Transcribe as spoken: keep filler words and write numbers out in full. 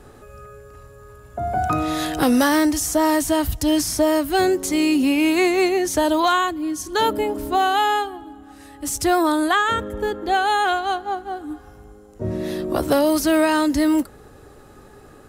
A man decides after seventy years that what he's looking for is to unlock the door, while those around him